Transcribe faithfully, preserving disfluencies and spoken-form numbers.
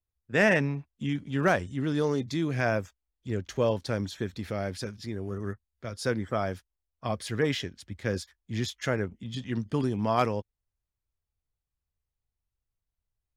then you, you're right. You really only do have, you know, twelve times fifty-five, you know, whatever, about seventy-five observations, because you're just trying to, you're building a model